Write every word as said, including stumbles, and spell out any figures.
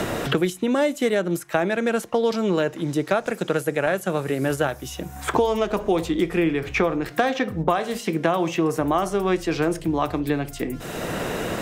то вы снимаете, рядом с камерами расположен эл и ди-индикатор, который загорается во время записи. Сколы на капоте и крыльях черных тачек Бази всегда учил замазывать женским лаком для ногтей.